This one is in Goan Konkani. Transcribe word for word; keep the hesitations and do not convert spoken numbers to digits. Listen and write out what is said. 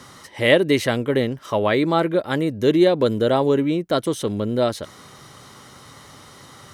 हेर देशांकडेन हवाई मार्ग आनी दर्या बंदरांवरवींय ताचो संबंद आसा.